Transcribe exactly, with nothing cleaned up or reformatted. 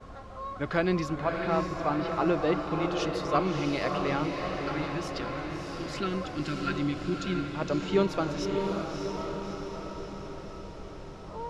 Wir können in diesem Podcast zwar nicht alle weltpolitischen Zusammenhänge erklären, aber ihr wisst ja, Russland unter Wladimir Putin hat am vierundzwanzigsten